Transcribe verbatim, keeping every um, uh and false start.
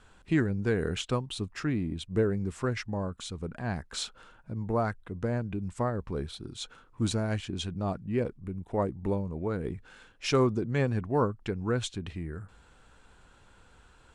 Here and there stumps of trees bearing the fresh marks of an axe, and black abandoned fireplaces, whose ashes had not yet been quite blown away, showed that men had worked and rested here.